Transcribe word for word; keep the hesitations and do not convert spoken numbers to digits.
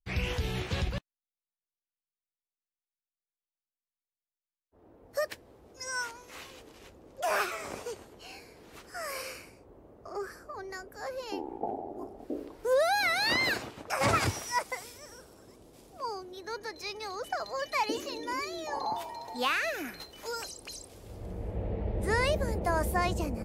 ずいぶんと遅いじゃない。